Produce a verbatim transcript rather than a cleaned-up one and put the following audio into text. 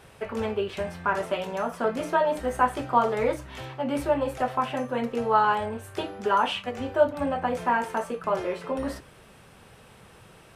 recommendations para sa inyo. So, this one is the Sassy Colors, and this one is the Fashion twenty-one Stick Blush. At dito muna tayo sa Sassy Colors. Kung gusto